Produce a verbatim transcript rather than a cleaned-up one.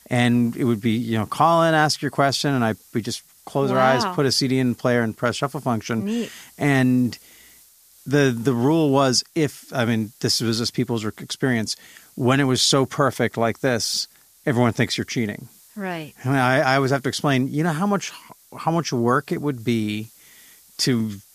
And it would be, you know, call in, ask your question, and I we just close wow. our eyes, put a C D in the player, and press shuffle function. Neat. And the the rule was if, I mean, this was just people's experience, when it was so perfect like this, everyone thinks you're cheating. Right. I, mean, I, I always have to explain, you know, how much how much work it would be to